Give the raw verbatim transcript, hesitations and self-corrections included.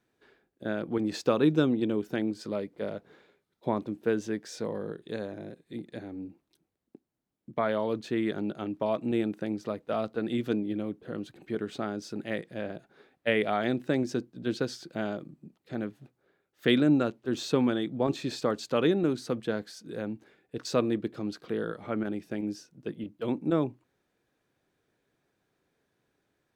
uh, when you studied them, you know, things like uh, quantum physics or uh, um, biology and, and botany and things like that, and even, you know, in terms of computer science and A, uh, A I and things, that there's this uh, kind of feeling that there's so many, once you start studying those subjects, um, it suddenly becomes clear how many things that you don't know.